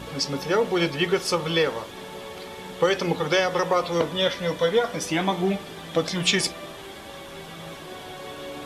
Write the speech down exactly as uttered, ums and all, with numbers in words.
материал будет двигаться влево. Поэтому, когда я обрабатываю внешнюю поверхность, я могу подключить